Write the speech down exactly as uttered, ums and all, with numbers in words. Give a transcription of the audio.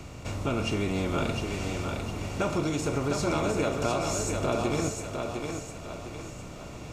ma non ci viene mai, ci viene mai. Da un punto di vista professionale in realtà sta diventando